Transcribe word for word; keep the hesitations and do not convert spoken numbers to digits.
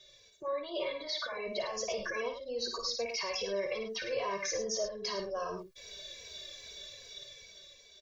Thorny and described as a grand musical spectacular in three acts in seven tableaux.